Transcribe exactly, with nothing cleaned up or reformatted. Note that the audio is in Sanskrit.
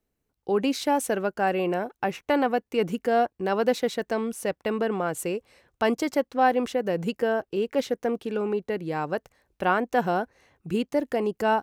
ओडिशा सर्वकारेण अष्टनवत्यधिक नवदशशतं सेप्टेम्बर् मासे पञ्चचत्वारिंशदधिक एकशतं किलोमीटर् यावत् प्रान्तः भितर्कनिका